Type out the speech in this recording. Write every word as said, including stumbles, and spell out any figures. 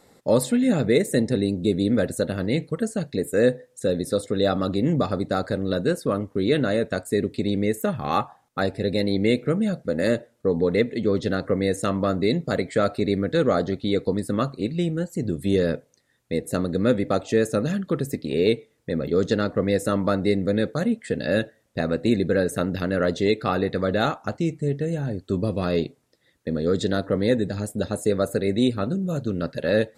ඔස්ට්‍රේලියාවේ සෙන්ටර්ලින්ක් ගෙවීම් වැඩසටහනේ කොටසක් ලෙස සර්විස් ඔස්ට්‍රේලියා මගින් භාවිතා කරන ලද ස්වයංක්‍රීය ණය තක්සේරු කිරීමේ සහ අයකර ගැනීමේ ක්‍රමයක් වන රොබෝඩෙබ්ට් යෝජනා ක්‍රමය සම්බන්ධයෙන් පරීක්ෂා කිරීමට රාජකීය කොමිසමක් ඉල්ලීම සිදු විය. මේත් සමගම විපක්ෂය සඳහන් කොට සිටියේ මෙම යෝජනා ක්‍රමය සම්බන්ධයෙන් වන පරීක්ෂණ පැවති ලිබරල් සන්ධාන රජයේ කාලයට වඩා අතීතයට යා යුතු බවයි. මෙම යෝජනා ක්‍රමය දෙදහස් දහසේ වසරේදී හඳුන්වා දුන් අතර